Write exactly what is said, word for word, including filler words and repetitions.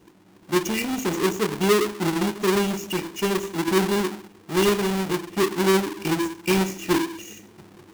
The Chinese has also built military structures, including naval recruitment and airstrips.